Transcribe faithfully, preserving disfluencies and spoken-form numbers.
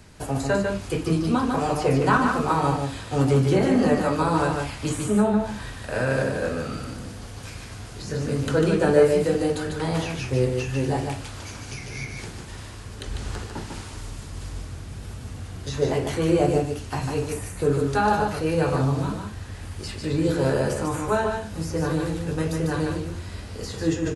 fonctionne techniquement, comment on tient une arme, comment on, on dégaine, comment... Euh, et sinon, euh, je dirais, une chronique dans la vie de l'être humain, je vais, je vais la... Je vais la créer avec, avec ce que l'auteur a créé avant moi. Je peux lire euh, cent fois un scénario, le même scénario. Je peux, je peux